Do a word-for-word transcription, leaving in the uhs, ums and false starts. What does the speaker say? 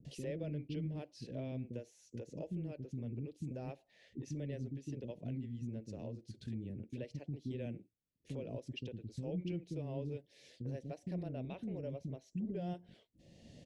selber ein Gym hat, ähm, das, das offen hat, das man benutzen darf, ist man ja so ein bisschen darauf angewiesen, dann zu Hause zu trainieren. Und vielleicht hat nicht jeder ein voll ausgestattetes Home Gym zu Hause. Das heißt, was kann man da machen oder was machst du da,